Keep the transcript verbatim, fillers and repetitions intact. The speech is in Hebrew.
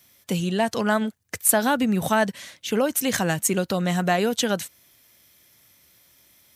תהילת עולם קצרה במיוחד, שלא הצליחה להציל אותו מהבעיות שרדפו.